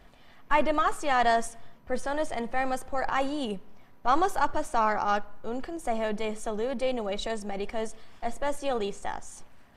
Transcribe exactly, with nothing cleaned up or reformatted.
Hay demasiadas personas enfermas por allí. Vamos a pasar a un consejo de salud de nuestros médicos especialistas.